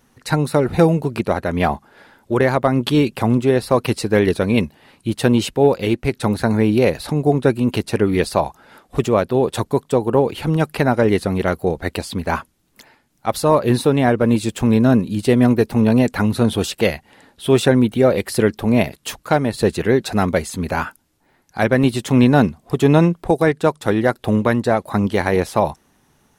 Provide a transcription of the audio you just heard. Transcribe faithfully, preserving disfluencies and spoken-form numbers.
창설 회원국이기도 하다며 올해 하반기 경주에서 개최될 예정인 이천이십오 에이펙 정상회의의 성공적인 개최를 위해서 호주와도 적극적으로 협력해 나갈 예정이라고 밝혔습니다. 앞서 앤소니 알바니지 총리는 이재명 대통령의 당선 소식에 소셜미디어 X를 통해 축하 메시지를 전한 바 있습니다. 알바니지 총리는 호주는 포괄적 전략 동반자 관계하에서